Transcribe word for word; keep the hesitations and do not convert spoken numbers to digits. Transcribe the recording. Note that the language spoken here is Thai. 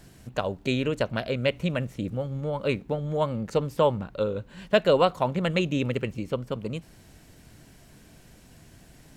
เก่ากีรู้จักไหมไอ้เม็ดที่มันสีม่วงม่วงเอ้ยม่วงม่วงส้มๆอ่ะเออถ้าเกิดว่าของที่มันไม่ดีมันจะเป็นสีส้มๆแต่นี่